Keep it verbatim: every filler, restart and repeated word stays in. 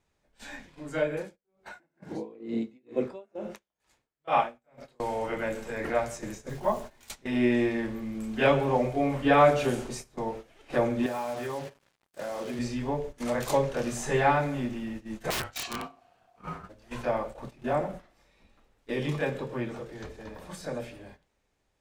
Scusa adesso? Vuoi dire qualcosa? Ah, intanto ovviamente grazie di essere qua e um, vi auguro un buon viaggio in questo che è un diario eh, audiovisivo, una raccolta di sei anni di, di tracce di vita quotidiana e l'intento poi lo capirete forse alla fine.